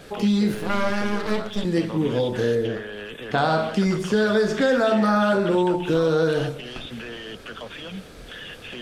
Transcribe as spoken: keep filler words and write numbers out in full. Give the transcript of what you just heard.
Petit frère, petit découvert, ta petite sœur, est-ce qu'elle a mal au cœur?